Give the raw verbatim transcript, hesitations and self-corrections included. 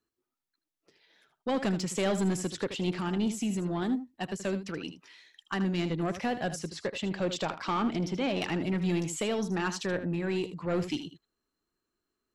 Welcome to Sales in the Subscription Economy, Season one, Episode three. I'm Amanda Northcutt of subscription coach dot com, and today I'm interviewing sales master Mary Grothe.